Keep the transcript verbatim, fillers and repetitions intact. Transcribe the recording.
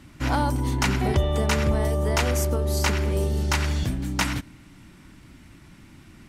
up and put them where they're supposed to be.